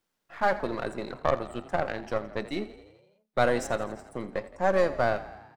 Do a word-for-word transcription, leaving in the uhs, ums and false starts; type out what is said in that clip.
هر کدوم از اینها رو زودتر انجام بدید برای سلامتیتون بهتره و